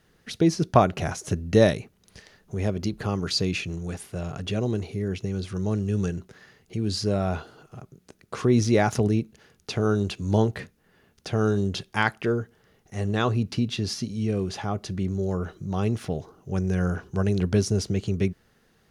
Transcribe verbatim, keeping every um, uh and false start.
Spaces podcast today. We have a deep conversation with uh, a gentleman here. His name is Ramon Newman. He was uh, a crazy athlete turned monk, turned actor, and now he teaches C E Os how to be more mindful when they're running their business, making big.